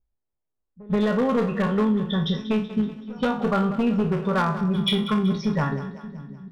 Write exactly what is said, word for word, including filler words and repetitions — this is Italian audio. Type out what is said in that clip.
Del lavoro di Carlone e Franceschetti si occupano tesi e dottorati di ricerca universitaria.